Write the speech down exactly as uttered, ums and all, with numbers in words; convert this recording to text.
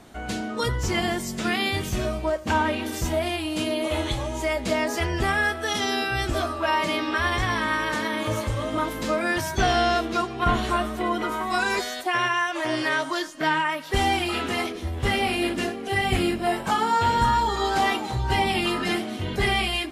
We're just friends, what are you saying? Said there's another look right in my eyes. My first love broke my heart for the first time, and I was like, baby, baby, baby, oh, like baby, baby.